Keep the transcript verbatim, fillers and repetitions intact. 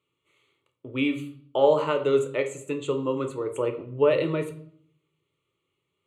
We've all had those existential moments where it's like, what am I